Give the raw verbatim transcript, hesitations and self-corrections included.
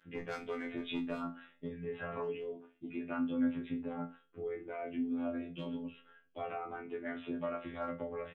qué tanto necesita el desarrollo y qué tanto necesita pues la ayuda de todos para mantenerse, para fijar población.